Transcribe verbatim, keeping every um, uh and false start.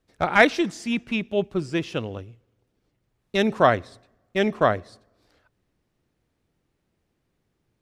I should see people positionally in Christ, in Christ.